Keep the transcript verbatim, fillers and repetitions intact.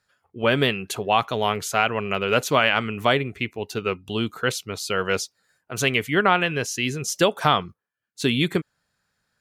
women to walk alongside one another. That's why I'm inviting people to the Blue Christmas service. I'm saying if you're not in this season, still come so you can